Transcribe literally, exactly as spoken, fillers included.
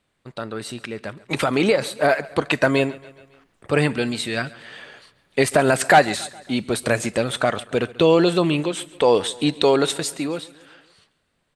montando bicicleta. Y familias, ah, porque también, por ejemplo, en mi ciudad están las calles y pues transitan los carros, pero todos los domingos, todos, y todos los festivos